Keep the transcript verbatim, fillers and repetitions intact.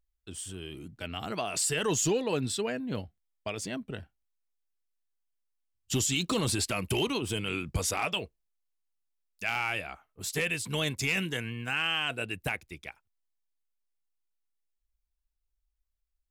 ganar va a cero solo en sueño, para siempre. Sus íconos están todos en el pasado. Ya, ya, ustedes no entienden nada de táctica.